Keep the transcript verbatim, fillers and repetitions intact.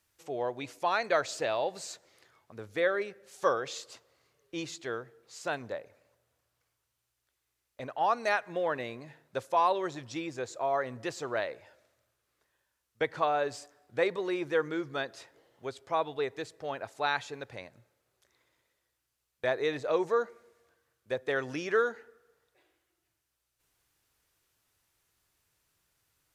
For we find ourselves on the very first Easter Sunday. And on that morning, the followers of Jesus are in disarray because they believe their movement was probably at this point a flash in the pan. That it is over, that their leader